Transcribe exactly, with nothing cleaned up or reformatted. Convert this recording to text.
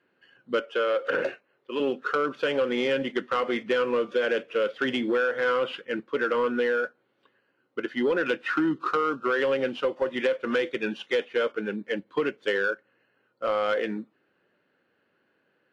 But uh, the little curve thing on the end, you could probably download that at uh, three D Warehouse and put it on there. But if you wanted a true curved railing and so forth, you'd have to make it in SketchUp and, and put it there. Uh, and